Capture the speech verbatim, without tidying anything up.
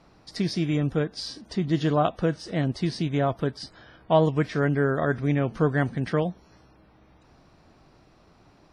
two C V inputs, two digital outputs, and two C V outputs, all of which are under Arduino program control.